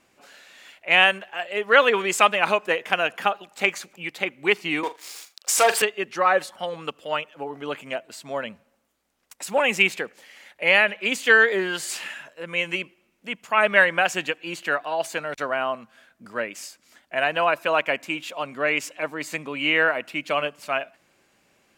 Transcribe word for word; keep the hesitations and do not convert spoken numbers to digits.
And it really will be something I hope that kind of takes you take with you, such that it drives home the point of what we'll be looking at this morning. This morning's Easter, and Easter is, I mean, the the primary message of Easter all centers around grace. And I know I feel like I teach on grace every single year. I teach on it. So I,